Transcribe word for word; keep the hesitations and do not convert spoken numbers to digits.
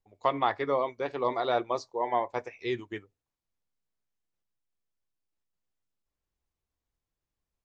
مقنع كده، وقام داخل وقام قلع الماسك وقام فاتح ايده كده.